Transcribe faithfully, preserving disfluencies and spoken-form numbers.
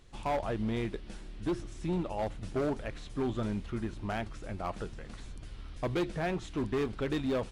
how I made this scene of boat explosion in three ds Max and After Effects. A big thanks to Dave Cadilia